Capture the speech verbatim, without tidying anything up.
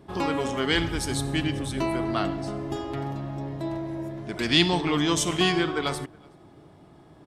de los rebeldes espíritus infernales. Te pedimos, glorioso líder de las